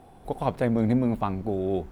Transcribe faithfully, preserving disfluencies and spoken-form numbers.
ก็ขอบใจมึงที่มึงฟังกู